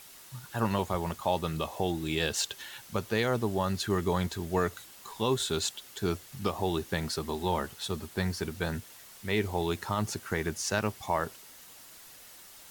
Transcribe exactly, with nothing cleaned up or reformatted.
I don't know if I want to call them the holiest, but they are the ones who are going to work closest to the holy things of the Lord. So the things that have been made holy, consecrated, set apart